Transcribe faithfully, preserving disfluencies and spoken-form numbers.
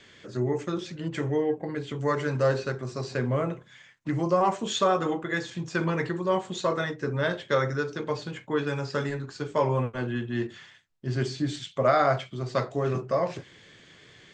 Mas eu vou fazer o seguinte, eu vou começar, eu vou agendar isso aí para essa semana e vou dar uma fuçada. Eu vou pegar esse fim de semana aqui, eu vou dar uma fuçada na internet, cara, que deve ter bastante coisa aí nessa linha do que você falou, né? De, de exercícios práticos, essa coisa e tal.